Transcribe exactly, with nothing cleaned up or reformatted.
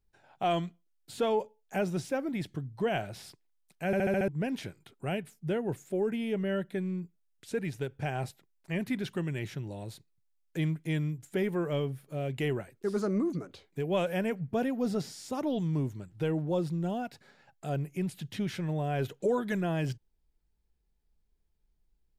Um, so as the seventies progress, as I mentioned, right, there were forty American cities that passed anti-discrimination laws in in favor of uh, gay rights. It was a movement. It was, and it, but it was a subtle movement. There was not an institutionalized, organized